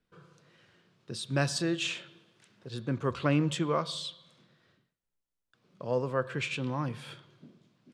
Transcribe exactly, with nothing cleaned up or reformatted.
This message that has been proclaimed to us all of our Christian life